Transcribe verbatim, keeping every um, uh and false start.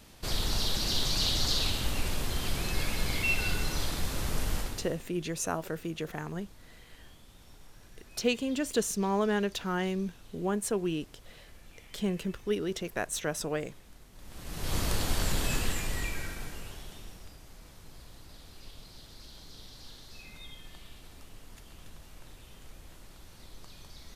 to feed yourself or feed your family. Taking just a small amount of time once a week can completely take that stress away.